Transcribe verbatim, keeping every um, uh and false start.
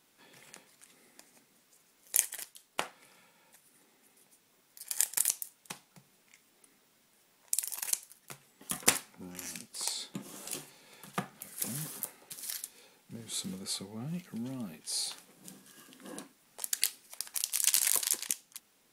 Move some of this away. Right.